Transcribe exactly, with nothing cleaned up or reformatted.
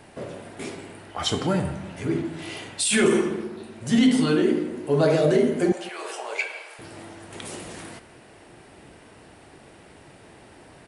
À ce point? Eh oui. Sur dix litres de lait, on va garder un kilo de fromage.